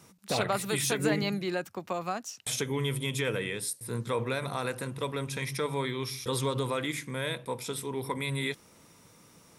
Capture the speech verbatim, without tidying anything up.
Trzeba tak, z wyprzedzeniem bilet kupować. Szczególnie w niedzielę jest ten problem, ale ten problem częściowo już rozładowaliśmy poprzez uruchomienie